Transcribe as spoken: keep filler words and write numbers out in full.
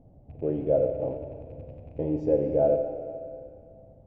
where you got it from. And he said he got it